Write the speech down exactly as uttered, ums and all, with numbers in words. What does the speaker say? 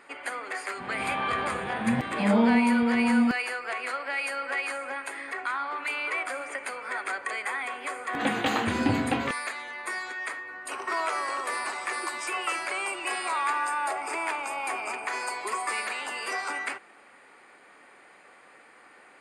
योगा योगा योगा योगा योगा योगा योगा आओ मेरे दोस्त तो हम अपनाए योगा को जीत लिया है उसने